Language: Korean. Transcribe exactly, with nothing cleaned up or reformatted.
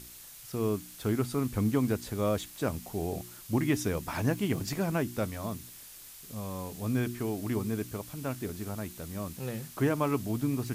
그래서 저희로서는 변경 자체가 쉽지 않고 모르겠어요. 만약에 여지가 하나 있다면 어, 원내대표 우리 원내대표가 판단할 때 여지가 하나 있다면 네. 그야말로 모든 것을